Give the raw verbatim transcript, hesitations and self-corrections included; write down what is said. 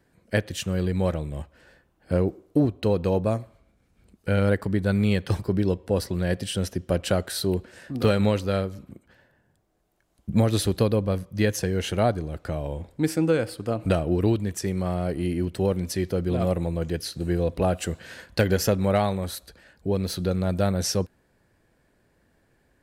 etično ili moralno. U to doba rekao bi da nije toliko bilo poslovne etičnosti, pa čak su, da. to je možda, možda su u to doba djeca još radila kao... Mislim da jesu, da. Da, u rudnicima i, i u tvornici, to je bilo da. normalno, djeca su dobivala plaću. Tako da sad moralnost u odnosu da na danas